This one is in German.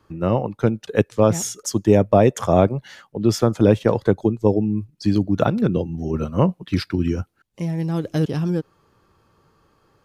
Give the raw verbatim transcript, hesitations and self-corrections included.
ne, und könnt etwas ja. zu der beitragen. Und das ist dann vielleicht ja auch der Grund, warum sie so gut angenommen wurde, ne, die Studie. Ja, genau. Also hier haben wir